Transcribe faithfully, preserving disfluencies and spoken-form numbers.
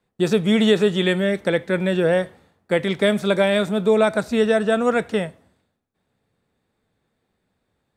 जैसे बीड़ जैसे ज़िले में कलेक्टर ने जो है कैटल कैंप्स लगाए हैं, उसमें दो लाख अस्सी हज़ार जानवर रखे हैं।